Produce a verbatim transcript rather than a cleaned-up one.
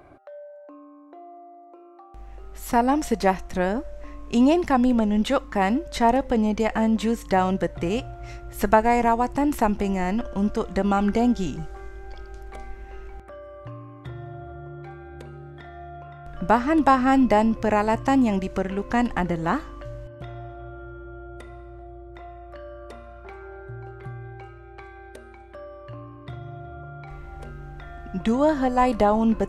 Salam sejahtera. Ingin kami menunjukkan cara penyediaan jus daun betik sebagai rawatan sampingan untuk demam denggi. Bahan-bahan dan peralatan yang diperlukan adalah dua helai daun betik